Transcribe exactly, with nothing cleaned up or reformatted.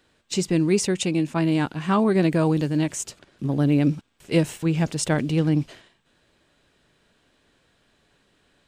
She's been researching and finding out how we're going to go into the next millennium if we have to start dealing